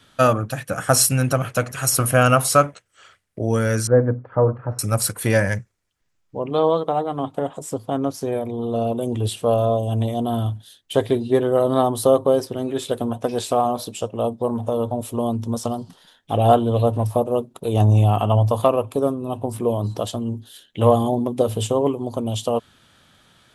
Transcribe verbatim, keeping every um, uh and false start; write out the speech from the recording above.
اه بتحت... حاسس ان انت محتاج تحسن فيها نفسك، وازاي بتحاول تحسن نفسك فيها يعني؟ والله أكتر حاجة أنا محتاج أحسن فيها نفسي هي ال- الإنجليش. فيعني أنا بشكل كبير أنا مستواي كويس في الإنجليش، لكن محتاج أشتغل على نفسي بشكل أكبر. محتاج أكون فلوينت مثلا على الأقل لغاية ما أتخرج، يعني على ما أتخرج كده إن أنا أكون فلوينت، عشان اللي هو أول ما أبدأ في شغل ممكن أشتغل